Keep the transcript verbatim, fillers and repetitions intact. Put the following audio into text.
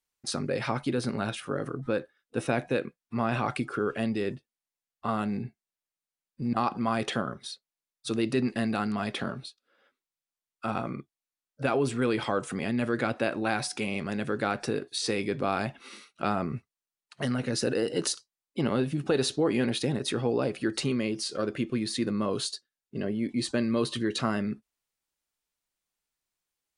someday. Hockey doesn't last forever, but the fact that my hockey career ended on not my terms, so they didn't end on my terms, um, that was really hard for me. I never got that last game. I never got to say goodbye. Um, and like I said, it, it's, you know, if you've played a sport, you understand it's your whole life. Your teammates are the people you see the most. You know, you, you spend most of your time